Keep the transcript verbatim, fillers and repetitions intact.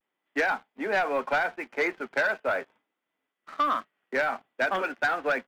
Yeah, you have a classic case of parasites. Huh. Yeah, that's oh. what it sounds like